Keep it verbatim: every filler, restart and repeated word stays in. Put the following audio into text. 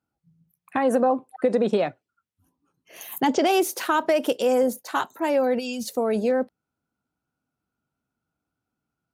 Hi, Isabel. Good to be here. Now, today's topic is top priorities for Europe.